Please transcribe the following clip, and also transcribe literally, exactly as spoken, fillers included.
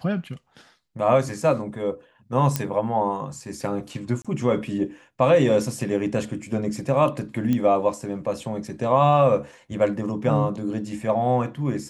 incroyable, tu vois. Bah ouais, c'est ça. Donc, euh, non, c'est vraiment un, c'est, c'est un kiff de fou, tu vois. Et puis, pareil, euh, ça, c'est l'héritage que tu donnes, et cetera. Peut-être que lui, il va avoir ses mêmes passions, et cetera. Euh, il va le développer à un Mm. degré différent et tout. Et